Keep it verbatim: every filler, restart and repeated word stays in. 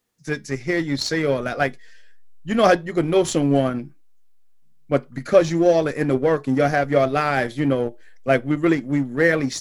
to, to hear you say all that. Like, you know how you can know someone, but because you all are in the work and y'all have your lives, you know, like we really, we rarely